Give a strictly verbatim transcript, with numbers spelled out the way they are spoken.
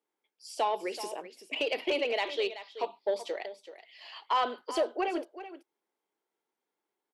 solve racism, solve racism. Right? If anything, it actually, actually help bolster, help bolster it. it. Um, so um, what so I would what I would